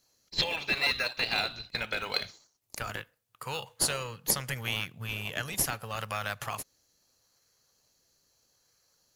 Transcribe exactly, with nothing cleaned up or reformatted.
solve the need that they had in a better way. Got it. Cool. So something we, we at least talk a lot about at Prof